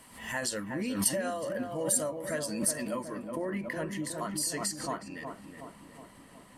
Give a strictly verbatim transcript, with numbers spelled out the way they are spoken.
Has a retail and wholesale presence in over forty countries on six continents.